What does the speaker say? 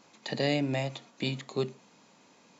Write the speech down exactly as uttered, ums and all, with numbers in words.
Today might be good.